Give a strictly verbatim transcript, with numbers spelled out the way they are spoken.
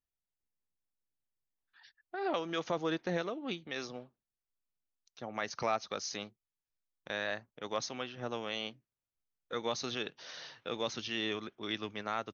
Ah, o meu favorito é Halloween mesmo, que é o mais clássico assim. É, eu gosto muito de Halloween. Eu gosto de, eu gosto de o o Iluminado